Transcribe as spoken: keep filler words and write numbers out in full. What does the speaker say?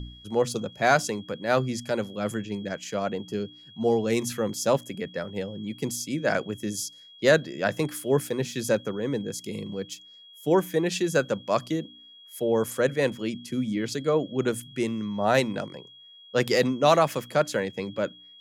more so the passing, but now he's kind of leveraging that shot into more lanes for himself to get downhill. And you can see that with his, he had, I think, four finishes at the rim in this game, which four finishes at the bucket for Fred VanVleet two years ago would have been mind numbing. Like, and not off of cuts or anything, but